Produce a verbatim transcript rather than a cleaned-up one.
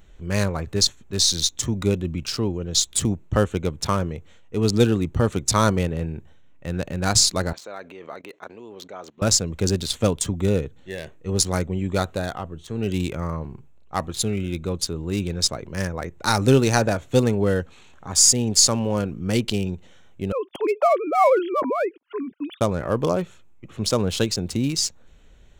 man, like this this is too good to be true, and it's too perfect of timing. It was literally perfect timing, and and and that's like I said, I give I get I knew it was God's blessing because it just felt too good. Yeah. It was like when you got that opportunity, um, opportunity to go to the league, and it's like, man, like I literally had that feeling where I seen someone making, you know, twenty thousand dollars a month from selling Herbalife, from selling shakes and teas.